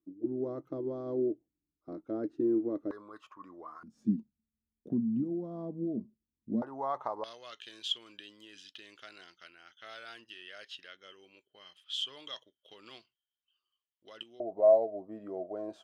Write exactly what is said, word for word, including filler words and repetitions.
waggulu w'akabaawo aka kyenvu akalimu ekituli wansi. Ku ddyo waabwo waliwo akabaawo ak'ensonda ennya ezitenkanankana aka langi eya kiragala omukwafu, so nga ku kkono waliwo obubaawo bubiri obw'ensonda